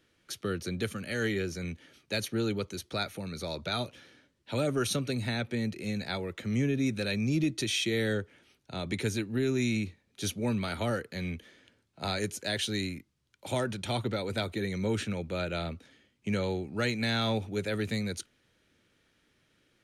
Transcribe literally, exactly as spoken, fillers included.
experts in different areas, and that's really what this platform is all about. However, something happened in our community that I needed to share uh, because it really just warmed my heart, and uh, it's actually hard to talk about without getting emotional, but um, you know, right now with everything that's